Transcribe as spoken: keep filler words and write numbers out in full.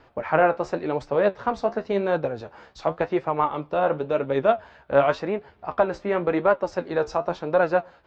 والحرارة تصل إلى مستويات خمسة وثلاثين درجة. سحب كثيفة مع أمطار بالدار البيضاء عشرين، أقل نسبيا بريبات تصل إلى تسعة عشر درجة